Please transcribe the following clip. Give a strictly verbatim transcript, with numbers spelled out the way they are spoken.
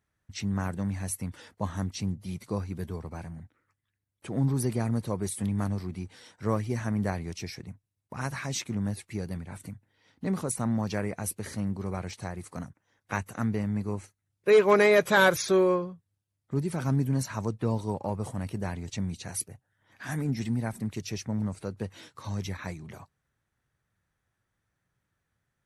همچین مردمی هستیم با همچین دیدگاهی به دور و برمون. تو اون روز گرم تابستونی من و رودی راهی همین دریاچه شدیم. بعد هشت کیلومتر پیاده میرفتیم. نمیخواستم ماجرای اسب خنگو رو براش تعریف کنم. قطعاً بهم میگفت ریغونه ترسو. رودی فقط میدونست هوا داغ و آب خنک دریاچه میچسبه. همینجوری میرفتیم که چشممون افتاد به کاج هیولا.